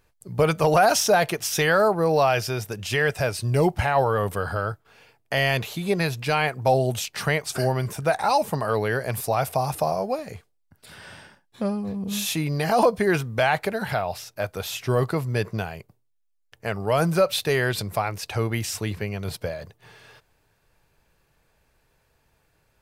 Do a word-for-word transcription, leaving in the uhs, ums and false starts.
But at the last second, Sarah realizes that Jareth has no power over her, and he and his giant bulge transform into the owl from earlier and fly far, far away. Oh. She now appears back at her house at the stroke of midnight and runs upstairs and finds Toby sleeping in his bed.